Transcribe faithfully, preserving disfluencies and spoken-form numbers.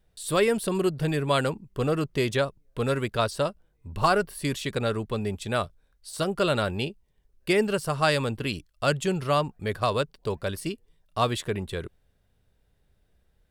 స్వయం సమృద్ధ నిర్మాణం, పునరుత్తేజ, పునర్వికాస, భారత్ శీర్షికన రూపొందించిన సంకలనాన్ని కేంద్ర సహాయ మంత్రి అర్జున్ రామ్ మెఘావత్ తో కలిసి ఆవిష్కరించారు.